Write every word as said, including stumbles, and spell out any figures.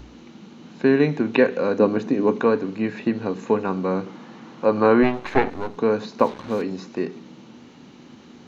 failing to get a domestic worker to give him her phone number a marine trade worker stalked her instead